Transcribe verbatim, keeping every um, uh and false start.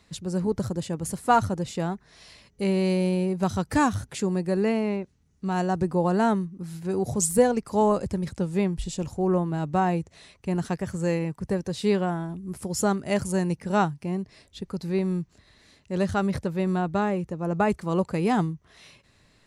יש בזהות החדשה, בשפה החדשה, ואחר כך, כשהוא מגלה מעלה בגורלם, והוא חוזר לקרוא את המכתבים ששלחו לו מהבית, כן, אחר כך זה כותב את השיר המפורסם, איך זה נקרא, כן, שכותבים אליך מכתבים מהבית, אבל הבית כבר לא קיים.